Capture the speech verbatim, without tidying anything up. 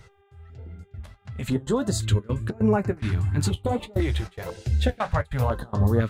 If you enjoyed this tutorial, go ahead and like the video and subscribe to our YouTube channel. Check out parts people dot com where we have